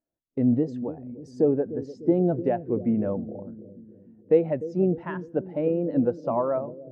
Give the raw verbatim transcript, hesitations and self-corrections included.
in this way, so that the sting of death would be no more. They had seen past the pain and the sorrow,